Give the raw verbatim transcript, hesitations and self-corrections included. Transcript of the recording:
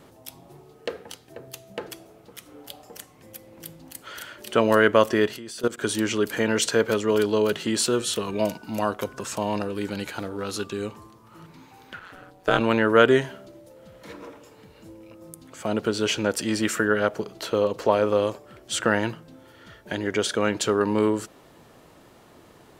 Don't worry about the adhesive, because usually painter's tape has really low adhesive, so it won't mark up the phone or leave any kind of residue. Then when you're ready, find a position that's easy for your app to apply the screen, and you're just going to remove